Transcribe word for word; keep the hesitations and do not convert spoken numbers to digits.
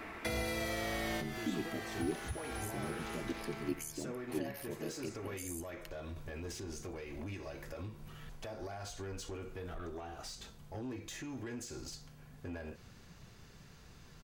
So in fact, if this is the way you like them, and this is the way we like them, that last rinse would have been our last. Only two rinses, and then